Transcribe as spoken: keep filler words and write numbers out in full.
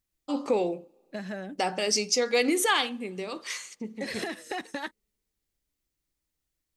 Álcool. Aham. Dá pra gente organizar, entendeu?